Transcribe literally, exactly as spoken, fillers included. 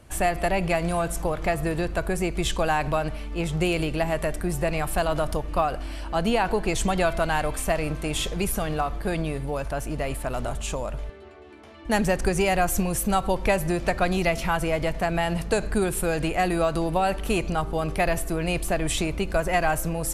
Szerte reggel nyolckor kezdődött a középiskolákban, és délig lehetett küzdeni a feladatokkal. A diákok és magyar tanárok szerint is viszonylag könnyű volt az idei feladatsor. Nemzetközi Erasmus napok kezdődtek a Nyíregyházi Egyetemen. Több külföldi előadóval két napon keresztül népszerűsítik az Erasmus